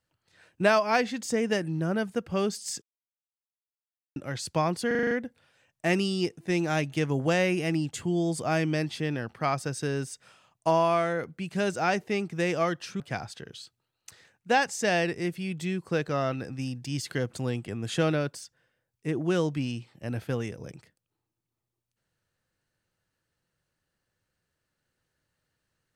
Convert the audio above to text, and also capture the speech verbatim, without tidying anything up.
Now, I should say that none of the posts are sponsored. Anything I give away, any tools I mention or processes are because I think they are true casters. That said, if you do click on the Descript link in the show notes, it will be an affiliate link.